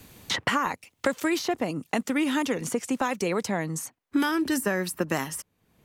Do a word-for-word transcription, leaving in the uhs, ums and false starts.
Pack for free shipping and three hundred sixty-five day returns. Mom deserves the best,